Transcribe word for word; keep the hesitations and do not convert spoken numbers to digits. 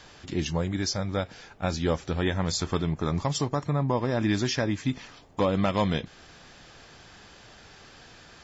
اجماعی میرسن و از یافته های هم استفاده میکنن. میخوام صحبت کنم با آقای علیرضا شریفی، قائم مقام